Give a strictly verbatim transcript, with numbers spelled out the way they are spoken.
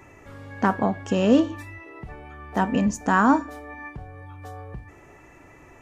Tap OK, tap install.